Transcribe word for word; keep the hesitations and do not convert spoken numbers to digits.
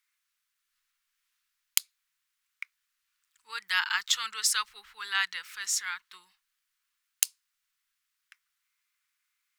Woda atsɔ̃ɖo seƒoƒo la ɖe fesrea to.